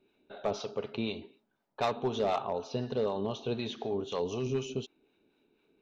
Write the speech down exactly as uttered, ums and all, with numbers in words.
Passa per aquí: cal posar al centre del nostre discurs els usos socials.